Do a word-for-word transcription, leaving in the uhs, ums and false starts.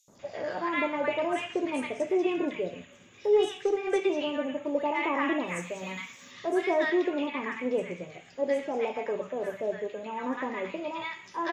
റാൻഡമായിട്ട് കുറേ എക്സ്പെരിമെൻറ്റ്സ് ഒക്കെ ചെയ്തുകൊണ്ടിരിക്കുകയായിരുന്നു. ഈ എക്സ്പെരിമെൻറ്റ് ചെയ്തുകൊണ്ടിരുന്നത് പുള്ളിക്കാരൻ കറണ്ടിലാണ് ചെയ്യണം. ഒരു സർക്യൂട്ട് ഇങ്ങനെ കണക്ട് ചെയ്തിട്ടുണ്ട്, ഒരു സെല്ലൊക്കെ കൊടുത്ത് ഒരു സർക്യൂട്ട് ഇങ്ങനെ ഓണാക്കാനായിട്ട് ഇങ്ങനെ